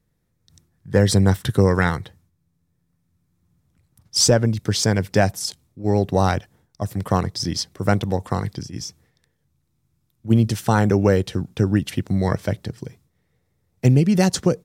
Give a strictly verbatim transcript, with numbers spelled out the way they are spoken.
there's enough to go around. seventy percent of deaths worldwide are from chronic disease, preventable chronic disease. We need to find a way to, to reach people more effectively. And maybe that's what